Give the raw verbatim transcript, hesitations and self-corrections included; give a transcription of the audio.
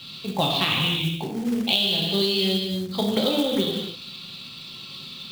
Quả phải thì cũng e là tôi không đỡ được.